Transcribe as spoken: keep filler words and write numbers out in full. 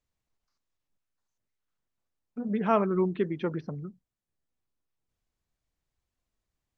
मतलब भी- हाँ मतलब रूम के बीचों बीच समझो।